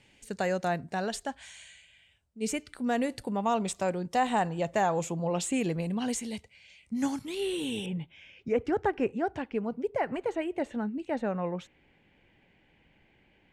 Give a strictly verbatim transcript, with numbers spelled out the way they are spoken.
tai jotain tällaista. Niin sitten kun mä nyt, kun mä valmistauduin tähän ja tää osui mulla silmiin, niin mä olin silleen, että no niin, että jotakin, jotakin, mutta mitä, mitä sä itse sanot, mikä se on ollut?